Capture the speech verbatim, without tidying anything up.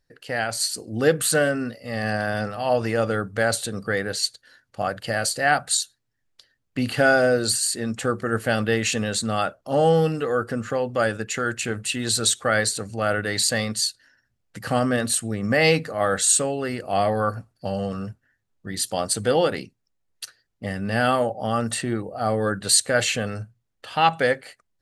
podcasts, Libsyn, and all the other best and greatest podcast apps. Because Interpreter Foundation is not owned or controlled by the Church of Jesus Christ of Latter-day Saints, the comments we make are solely our own responsibility. And now on to our discussion topic.